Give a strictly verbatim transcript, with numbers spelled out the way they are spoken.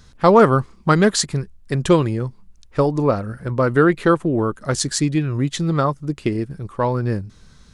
However, my Mexican, Antonio, held the ladder, and by very careful work I succeeded in reaching the mouth of the cave and crawling in.